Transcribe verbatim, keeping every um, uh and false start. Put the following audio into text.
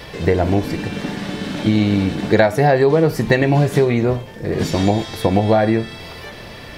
de la música. Y gracias a Dios, bueno, sí tenemos ese oído, eh, somos, somos varios.